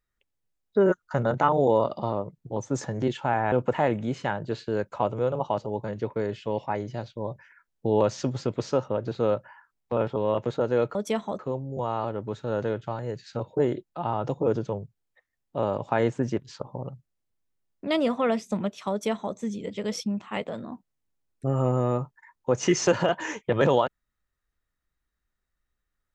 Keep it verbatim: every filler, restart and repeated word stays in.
是可能当我呃某次成绩出来就不太理想，就是考的没有那么好的时候，我可能就会说怀疑一下，说我是不是不适合，就是或者说不适合这个了解好科目啊，或者不适合这个专业，就是会啊、都会有这种呃怀疑自己的时候了。那你后来是怎么调节好自己的这个心态的呢？呃，我其实也没有完。